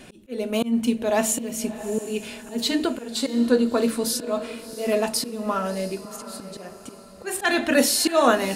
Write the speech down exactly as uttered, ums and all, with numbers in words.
elementi per essere sicuri al cento per cento di quali fossero le relazioni umane di questi soggetti. Questa repressione